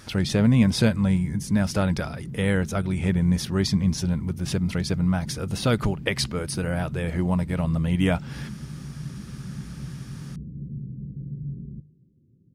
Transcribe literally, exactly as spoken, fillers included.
three seventy, and certainly it's now starting to air its ugly head in this recent incident with the seven thirty-seven MAX. The so-called experts that are out there who want to get on the media